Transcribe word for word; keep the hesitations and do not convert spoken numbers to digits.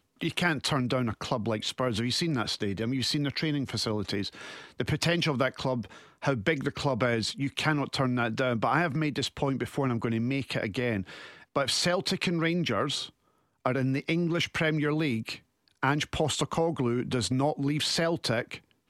You can't turn down a club like Spurs. Have you seen that stadium? You've seen the training facilities, the potential of that club, how big the club is. You cannot turn that down. But I have made this point before and I'm going to make it again. But if Celtic and Rangers are in the English Premier League, Ange Postecoglou does not leave Celtic